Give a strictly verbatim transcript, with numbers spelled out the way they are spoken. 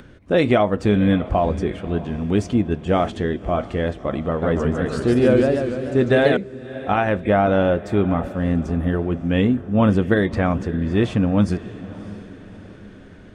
Thank y'all for tuning in to Politics, Religion, and Whiskey, the Josh Terry podcast brought to you by Raising Grace Studios. Today, I have got uh, two of my friends in here with me. One is a very talented musician, and one's a